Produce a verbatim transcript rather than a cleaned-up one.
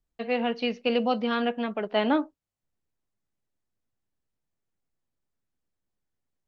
फिर हर चीज के लिए बहुत ध्यान रखना पड़ता है ना।